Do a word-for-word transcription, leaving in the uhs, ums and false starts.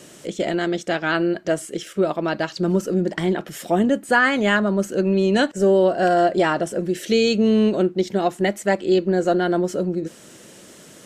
Ich erinnere mich daran, dass ich früher auch immer dachte, man muss irgendwie mit allen auch befreundet sein, ja, man muss irgendwie, ne, so, äh, ja, das irgendwie pflegen und nicht nur auf Netzwerkebene, sondern man muss irgendwie